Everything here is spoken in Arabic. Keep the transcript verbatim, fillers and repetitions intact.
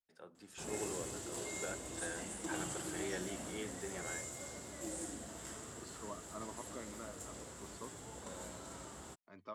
تقضّيه في شغل والّا تقضّيه بقى ت حاجة ترفيهية ليك، إيه الدنيا معاك؟ بُص، هو أنا بافكّر إن أنا آخُد كورسات آآ أنت